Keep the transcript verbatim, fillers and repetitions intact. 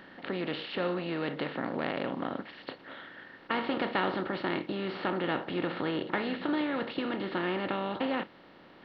for you to show you a different way almost. I think a thousand percent, you summed it up beautifully. Are you familiar with human design at all? Yeah.